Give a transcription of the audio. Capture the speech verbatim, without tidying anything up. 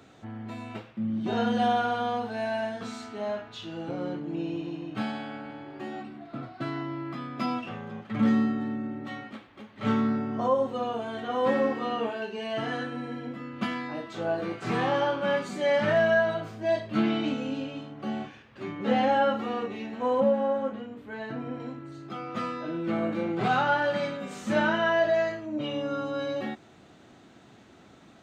Your love has captured me. Over and over again, I try to tell myself that we could never be more than friends. Another while inside I knew it.